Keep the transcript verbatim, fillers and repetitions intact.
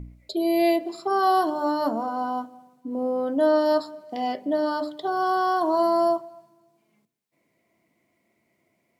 Tibcha munach et nachta.